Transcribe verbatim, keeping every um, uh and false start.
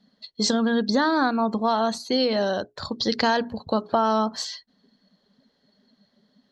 J'aimerais bien un endroit assez, heu, tropical, pourquoi pas